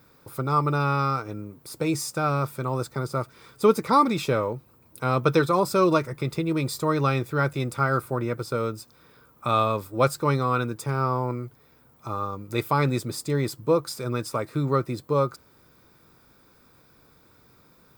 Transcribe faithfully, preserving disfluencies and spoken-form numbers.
phenomena and space stuff and all this kind of stuff. So it's a comedy show, uh, but there's also like a continuing storyline throughout the entire forty episodes of what's going on in the town. Um, they find these mysterious books, and it's like, who wrote these books?